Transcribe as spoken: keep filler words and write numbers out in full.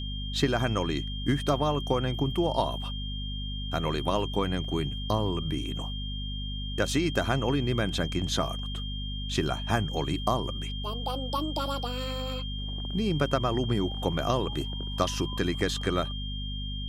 sillä hän oli yhtä valkoinen kuin tuo Aava. Hän oli valkoinen kuin albiino. Ja siitä hän oli nimensäkin saanut, sillä hän oli Albi. Niinpä tämä lumiukkomme Albi tassutteli keskellä